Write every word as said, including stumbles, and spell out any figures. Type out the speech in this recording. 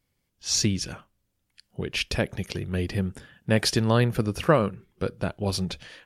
Caesar, which technically made him next in line for the throne, but that wasn't